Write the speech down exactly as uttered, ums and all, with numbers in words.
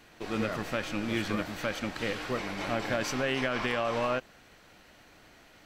than yeah. the professional, That's using right. the professional kit. Equipment. Okay, so there you go, D I Y.